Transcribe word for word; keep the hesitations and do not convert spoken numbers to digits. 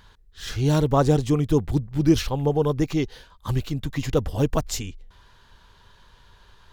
Share বাজারজনিত বুদ্বুদের সম্ভাবনা দেখে আমি কিন্তু কিছুটা ভয় পাচ্ছি।